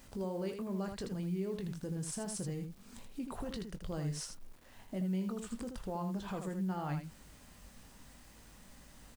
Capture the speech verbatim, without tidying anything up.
Slowly and reluctantly yielding to the necessity, he quitted the place, and mingled with the throng that hovered nigh.